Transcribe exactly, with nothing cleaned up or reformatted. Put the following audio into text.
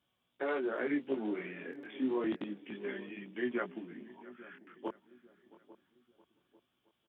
အဲ့ဒါအဲ့ဒီပုဂ္ဂိုလ်ရဲ့စီဝါရေးပညာရေးဒိဋ္ဌာပုဂ္ဂိုလ်